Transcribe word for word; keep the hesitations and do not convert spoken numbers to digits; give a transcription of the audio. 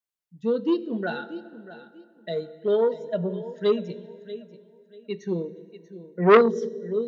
যদি তোমরা এই ক্লোজ এবং ফ্রেজে কিছু রুলস